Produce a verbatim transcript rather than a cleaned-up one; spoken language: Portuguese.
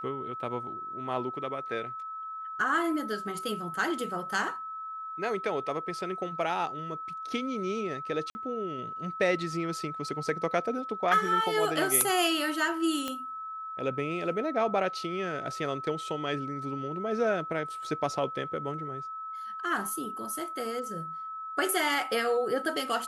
Tipo, eu, eu tava o maluco da batera. Ai, meu Deus, mas tem vontade de voltar? Não, então, eu tava pensando em comprar uma pequenininha, que ela é tipo um, um padzinho assim, que você consegue tocar até dentro do quarto e não Ah, eu, incomoda eu ninguém. sei, eu já vi. Ela é bem, ela é bem legal, baratinha, assim, ela não tem um som mais lindo do mundo, mas é para você passar o tempo é bom demais. Ah, sim, com certeza. Pois é, eu, eu também gosto